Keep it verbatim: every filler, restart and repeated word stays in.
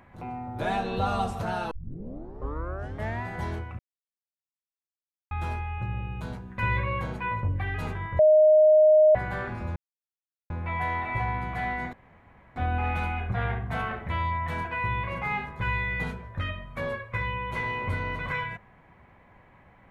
That lost highway.